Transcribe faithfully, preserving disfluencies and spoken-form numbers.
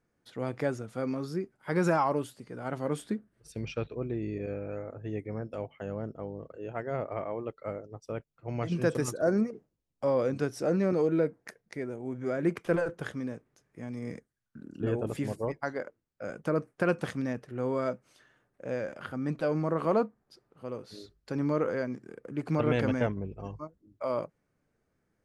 وهكذا. فاهم قصدي؟ حاجة زي عروستي كده، عارف عروستي؟ بس مش هتقولي آه، هي جماد او حيوان او اي حاجه، اقول لك آه، انا هسألك هم انت عشرين سؤال هتقول. تسألني. اه انت تسألني وانا اقول لك كده، وبيبقى ليك ثلاث تخمينات يعني. ليه لو ثلاث في في مرات حاجة، ثلاث ثلاث تخمينات اللي هو آه، خمنت اول مرة غلط، مم. خلاص تاني مرة يعني ليك مرة تمام كمان. اكمل اه. اه